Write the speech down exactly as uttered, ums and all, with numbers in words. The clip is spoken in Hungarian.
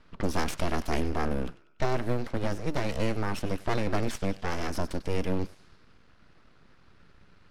Kuzász keretein belül. Tervünk, hogy az idei év második felében ismét pályázatot érünk.